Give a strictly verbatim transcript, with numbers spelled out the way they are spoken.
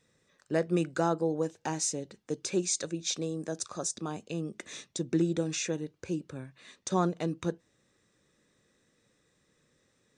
Let me gargle with acid, the taste of each name that's caused my ink to bleed on shredded paper, torn and put